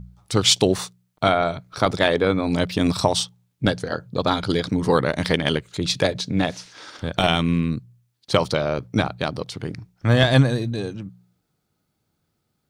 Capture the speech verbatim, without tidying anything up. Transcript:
waterstof uh, gaat rijden, dan heb je een gasnetwerk dat aangelegd moet worden en geen elektriciteitsnet. Ja. Um, hetzelfde, nou ja, dat soort dingen. Nou ja, en uh,